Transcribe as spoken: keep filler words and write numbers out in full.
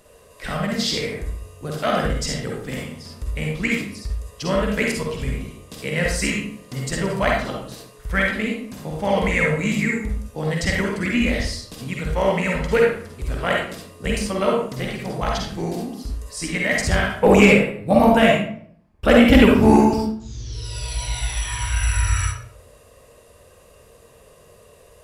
comment and share with other Nintendo fans. And please, join the Facebook community, N F C Nintendo Fight Clubs. Friend me or follow me on Wii U or Nintendo three D S. And you can follow me on Twitter if you like. Links below. Thank you for watching, fools. See you next time. Oh yeah, one more thing. Play Nintendo, fools.